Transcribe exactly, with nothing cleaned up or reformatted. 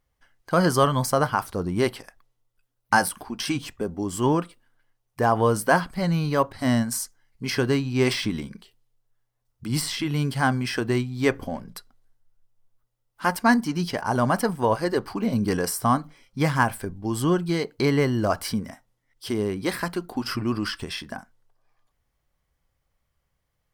تا هزار و نهصد و هفتاد و یک. از کوچیک به بزرگ دوازده پنی یا پنس می شده یه شیلینگ. بیست شیلینگ هم می شده یه پوند. حتما دیدی که علامت واحد پول انگلستان یه حرف بزرگ ال لاتینه که یه خط کوچولو روش کشیدن.